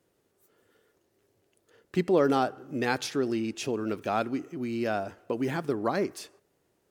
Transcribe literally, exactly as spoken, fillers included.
People are not naturally children of God, we, we, uh, but we have the right